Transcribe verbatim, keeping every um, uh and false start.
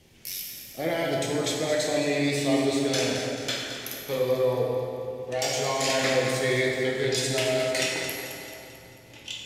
I don't have the torque specs on these, so I'm just going to put a little ratchet on there and see if they're good snug.